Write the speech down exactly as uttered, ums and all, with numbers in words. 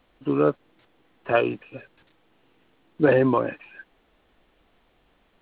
درست تایید کرد و حمایت کرد.